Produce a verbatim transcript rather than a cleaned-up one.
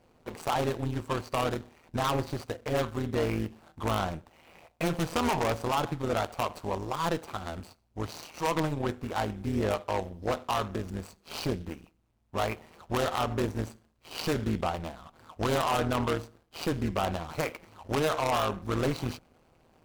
excited when you first started. Now it's just the everyday grind. And for some of us, a lot of people that I talk to, a lot of times we're struggling with the idea of what our business should be, right? Where our business should be by now, where our numbers should be by now. Heck, where our relationships